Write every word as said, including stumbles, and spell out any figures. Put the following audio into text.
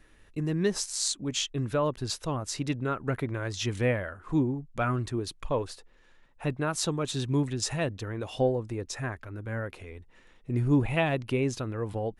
In the mists which enveloped his thoughts, he did not recognize Javert, who, bound to his post, had not so much as moved his head during the whole of the attack on the barricade, and who had gazed on the revolt